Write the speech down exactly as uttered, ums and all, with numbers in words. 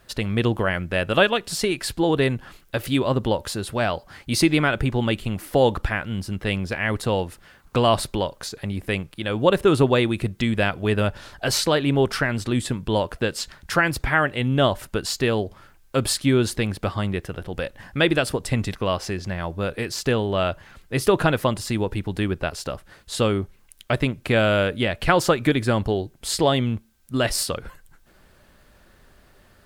middle ground there that I'd like to see explored in a few other blocks as well. You see the amount of people making fog patterns and things out of glass blocks, and you think, you know, what if there was a way we could do that with a, a slightly more translucent block that's transparent enough but still obscures things behind it a little bit. Maybe that's what tinted glass is now, but it's still uh, it's still kind of fun to see what people do with that stuff. So I think, uh, yeah, calcite, good example. Slime, less so.